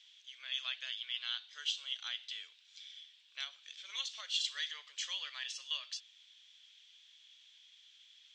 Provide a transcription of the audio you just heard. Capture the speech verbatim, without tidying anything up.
You may like that, you may not. Personally, I do. Now, for the most part, it's just a regular controller minus the looks.